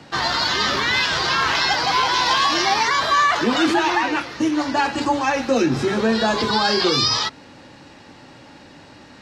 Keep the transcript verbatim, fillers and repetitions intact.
Yung isa, anak din ng dati kong idol. Sino ba yung dati kong idol?